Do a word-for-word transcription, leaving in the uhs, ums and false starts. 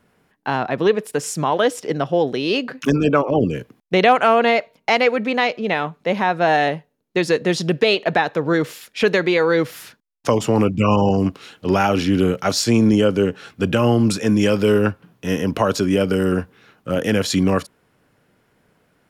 Uh, I believe it's the smallest in the whole league. And they don't own it. They don't own it. And it would be nice, you know, they have a, there's a, there's a debate about the roof. Should there be a roof? Folks want a dome, allows you to, I've seen the other, the domes in the other, in, in parts of the other uh, N F C North.